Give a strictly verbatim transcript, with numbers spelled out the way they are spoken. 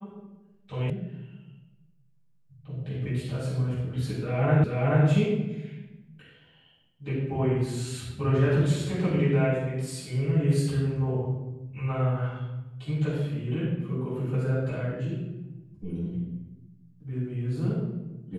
Então tem que editar semana de publicidade. Depois, projeto de sustentabilidade em medicina. Esse terminou na quinta-feira. Foi o que eu fui fazer à tarde. Uhum. Beleza.